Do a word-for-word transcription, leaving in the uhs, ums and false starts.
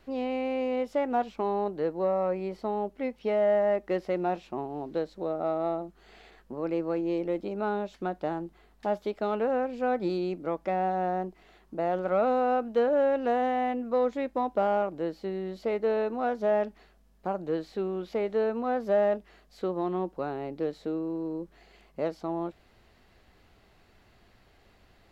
Ces marchands de bois, ils sont plus fiers que ces marchands de soie. Vous les voyez le dimanche matin, astiquant leur jolie brocane. Belle robe de laine, beau jupon par-dessus ces demoiselles, par-dessous ces demoiselles, souvent n'ont point dessous. Elles sont